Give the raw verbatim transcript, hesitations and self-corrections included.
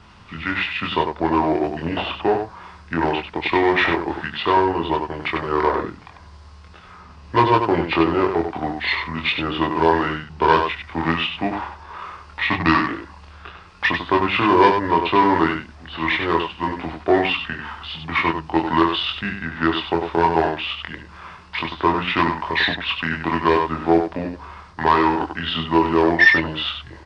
trzydzieści zapłonęło ognisko i rozpoczęło się oficjalne zakończenie rajdu. Na zakończenie, oprócz licznie zebranej braci turystów, przybyli przedstawiciele Rady Naczelnej Zrzeszenia Studentów Polskich Zbyszek Godlewski i Wiesław Radomski, przedstawiciel Kaszubskiej Brygady W O P U major Izydor Jałoszyński.